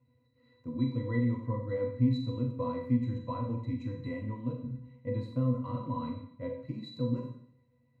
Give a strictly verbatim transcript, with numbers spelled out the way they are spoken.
The weekly radio program Peace to Live By features Bible teacher Daniel Litton and is found online at peace to live